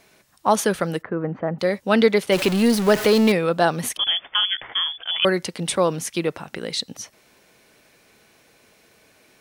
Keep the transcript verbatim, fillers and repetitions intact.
also from the Kuvin Center, wondered if they could use what they knew about mosquitoes in order to control mosquito populations.